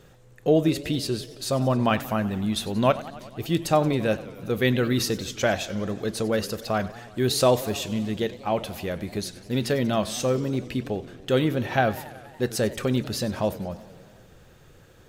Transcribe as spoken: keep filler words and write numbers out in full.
all these pieces, someone might find them useful. Not if you tell me that the vendor reset is trash and what a, it's a waste of time, you're selfish and you need to get out of here. Because let me tell you now, so many people don't even have, let's say, twenty percent health mod.